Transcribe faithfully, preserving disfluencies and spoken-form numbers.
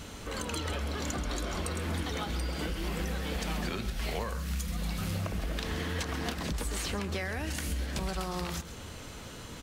Good pour. This is from Gareth. A little